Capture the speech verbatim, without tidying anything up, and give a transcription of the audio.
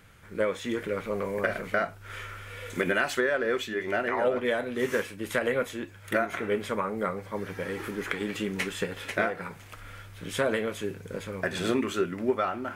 laver cirkler og sådan noget. Ja, altså, ja. Men den er svær at lave cirklen, er det ikke? Jo, det er det lidt. Altså, det tager længere tid, fordi ja. du skal vende så mange gange frem og tilbage, fordi du skal hele tiden modsat ja. hver gang. Så det tager længere tid. Altså, er det så sådan, du sidder og lurer hver andre?